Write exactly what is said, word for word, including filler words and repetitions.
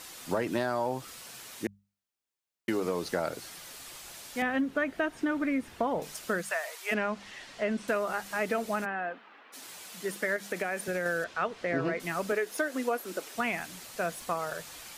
right now, you know, few of those guys. Yeah, and like that's nobody's fault per se, you know. And so I, I don't want to disparage the guys that are out there mm-hmm. right now, but it certainly wasn't the plan thus far.